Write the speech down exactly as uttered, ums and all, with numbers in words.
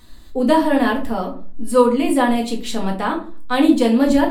उदाहरणार्थ जोडले जाण्याची क्षमता आणि जन्मजात